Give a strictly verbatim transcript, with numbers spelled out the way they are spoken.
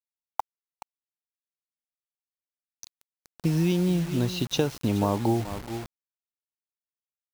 Извини, но сейчас не могу.